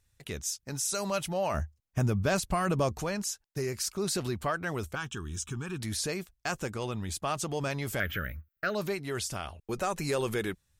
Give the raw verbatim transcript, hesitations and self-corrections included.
jackets, and so much more. And the best part about Quince, they exclusively partner with factories committed to safe, ethical, and responsible manufacturing. Elevate your style without the elevated